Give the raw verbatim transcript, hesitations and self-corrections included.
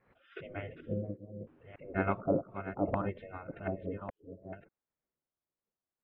Estimates in the local aboriginal time zero